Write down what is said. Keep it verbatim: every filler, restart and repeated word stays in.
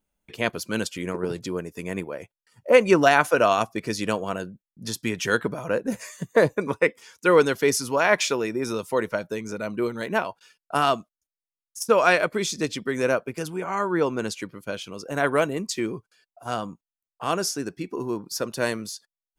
campus ministry, you don't really do anything anyway. And you laugh it off because you don't want to just be a jerk about it and like throw in their faces, well, actually, these are the forty-five things that I'm doing right now. Um, so I appreciate that you bring that up because we are real ministry professionals. And I run into, um, honestly, the people who sometimes